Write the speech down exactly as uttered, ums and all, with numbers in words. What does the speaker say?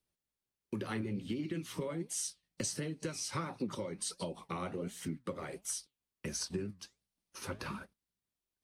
Und einen jeden freut's, es fällt das Hakenkreuz, auch Adolf fühlt bereits, es wird fatal.